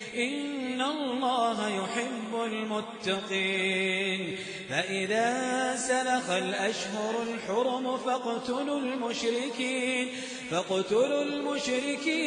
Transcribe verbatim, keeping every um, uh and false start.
إن الله يحب المتقين فإذا سلخ الأشهر الحرم فاقتلوا المشركين فاقتلوا المشركين